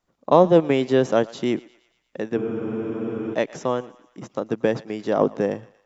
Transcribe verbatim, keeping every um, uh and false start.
all the majors are cheap and the Exxon is not the best major out there